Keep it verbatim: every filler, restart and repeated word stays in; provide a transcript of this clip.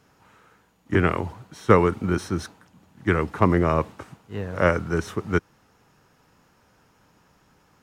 you know, so it, this is, you know, coming up. Yeah. Uh, this, this